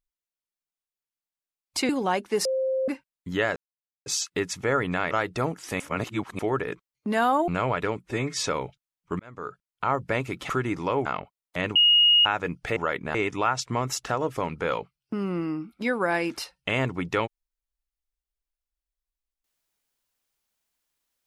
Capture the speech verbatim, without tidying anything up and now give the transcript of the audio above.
Do you like this? Yes, it's very nice. I don't think you can afford it. No? No, I don't think so. Remember, our bank account is pretty low now, and we haven't paid right now. Paid last month's telephone bill. Hmm, you're right. And we don't